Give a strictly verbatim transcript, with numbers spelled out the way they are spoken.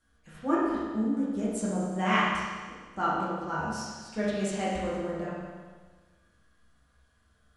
If one could only get some of that, thought Little Klaus, stretching his head toward the window.